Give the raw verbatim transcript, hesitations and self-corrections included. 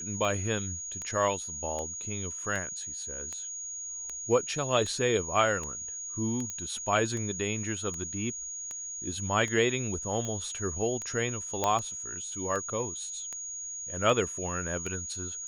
Written by him to Charles the Bald, King of France, he says, "What shall I say of Ireland, who, despising the dangers of the deep, is migrating with almost her whole train of philosophers to our coasts, and other foreign evidences